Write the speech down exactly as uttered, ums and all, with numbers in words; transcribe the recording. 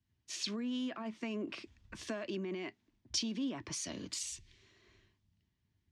three, I think, thirty-minute T V episodes.